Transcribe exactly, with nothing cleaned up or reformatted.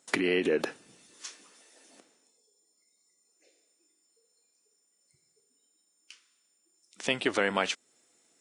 created. Thank you very much.